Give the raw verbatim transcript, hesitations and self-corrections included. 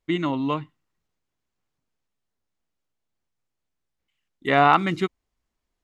بينا والله. يا عم نشوف.